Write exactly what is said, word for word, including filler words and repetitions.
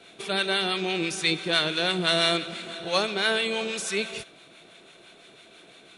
فلا ممسك لها وما يمسك